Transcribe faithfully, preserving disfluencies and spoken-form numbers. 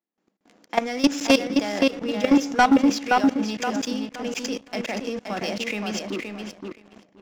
Analysts said the region's long history of militancy makes it attractive for the extremist group.